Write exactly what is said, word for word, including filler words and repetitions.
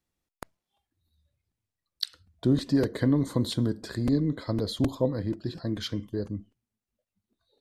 Durch die Erkennung von Symmetrien kann der Suchraum erheblich eingeschränkt werden.